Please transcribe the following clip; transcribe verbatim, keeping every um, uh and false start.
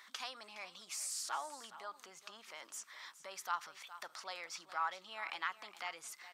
He came in here and he solely built this defense based off of the players he brought in here, and I think that is